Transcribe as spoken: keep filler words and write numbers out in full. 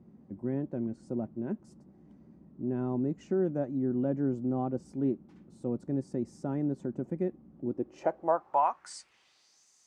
I grant. I'm going to select next. Now make sure that your ledger is not asleep. So it's going to say sign the certificate with the check mark box.